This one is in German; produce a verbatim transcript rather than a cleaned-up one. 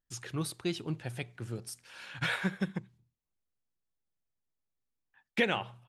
Es ist knusprig und perfekt gewürzt. Genau.